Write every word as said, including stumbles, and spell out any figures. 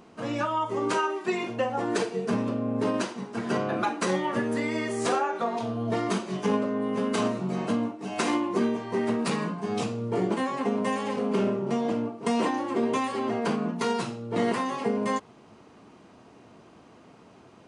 Me off of my feet down, baby, and my corner days are gone.